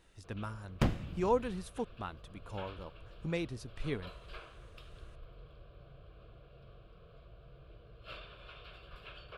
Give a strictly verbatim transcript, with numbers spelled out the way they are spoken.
his demand, he ordered his footman to be called up, who made his appearance.